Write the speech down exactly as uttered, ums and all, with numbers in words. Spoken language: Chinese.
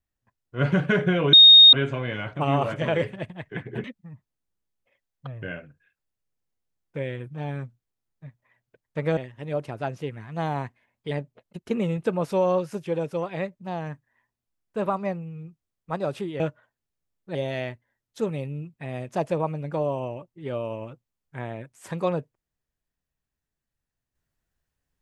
我就我就聪明了，比我好还聪明。，OK OK，对对啊，对，那这个很有挑战性啊。那也听你这么说，是觉得说，哎，那这方面蛮有趣，也也祝您呃在这方面能够有呃成功的